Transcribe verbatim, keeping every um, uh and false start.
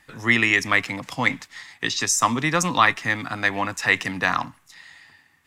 really is making a point. It's just somebody doesn't like him and they want to take him down.